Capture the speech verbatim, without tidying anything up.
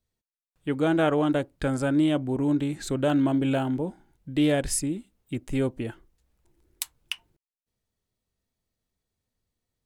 Uganda, Rwanda, Tanzania, Burundi, Sudan Mamilambo, D R C, Ethiopia.